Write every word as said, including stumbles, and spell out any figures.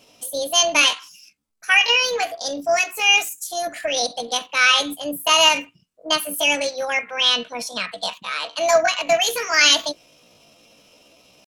season, but partnering with influencers to create the gift guides instead of necessarily your brand pushing out the gift guide. And the, the reason why I think